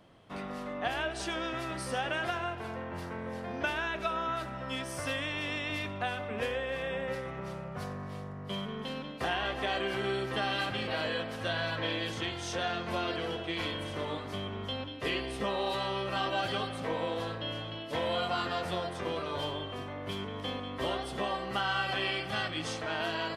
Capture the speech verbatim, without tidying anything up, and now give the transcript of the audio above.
Első szerelem, meg annyi szép emlék. Elkerültem, idejöttem, és itt sem vagyok itthon. Itthon, vagy otthon, hol van az otthonom? Otthon már rég nem ismer.